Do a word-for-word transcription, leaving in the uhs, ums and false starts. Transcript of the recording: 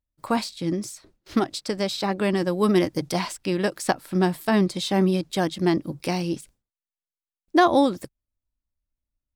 questions, much to the chagrin of the woman at the desk who looks up from her phone to show me a judgmental gaze. Not all of the